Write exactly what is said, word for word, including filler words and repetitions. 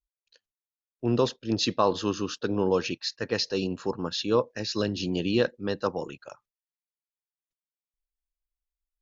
Un dels principals usos tecnològics d'aquesta informació és l'enginyeria metabòlica.